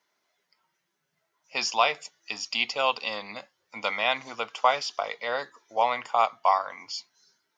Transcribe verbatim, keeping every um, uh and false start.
His life is detailed in "The Man Who Lived Twice" by Eric Wollencott Barnes.